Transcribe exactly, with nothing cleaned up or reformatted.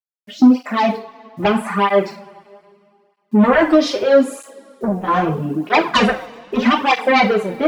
Selbstständigkeit, was halt logisch ist und naheliegend. Also ich habe halt vorher diese